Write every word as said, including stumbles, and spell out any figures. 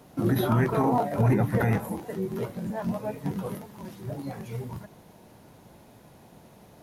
muri Soweto muri Afurika y'Epfo